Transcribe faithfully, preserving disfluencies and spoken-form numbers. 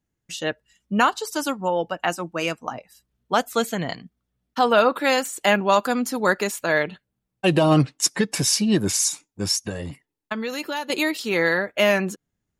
not just as a role, but as a way of life. Let's listen in. Hello, Chris, and welcome to Work is Third. Hi, Dawn. It's good to see you this this day. I'm really glad that you're here. And